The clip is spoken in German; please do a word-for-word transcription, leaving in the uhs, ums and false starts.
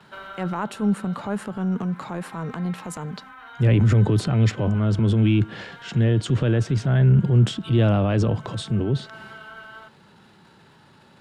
Erwartungen von Käuferinnen und Käufern an den Versand? Ja, eben schon kurz angesprochen. Es muss irgendwie schnell zuverlässig sein und idealerweise auch kostenlos.